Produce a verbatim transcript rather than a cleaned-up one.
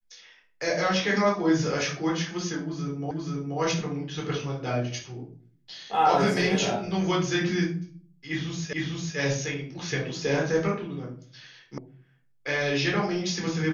É, eu acho que é aquela coisa, as cores que você usa mostram muito sua personalidade. Tipo, Ah, isso é obviamente, verdade. não vou dizer que isso, isso é cem por cento certo, é pra tudo, né? É, geralmente, se você vê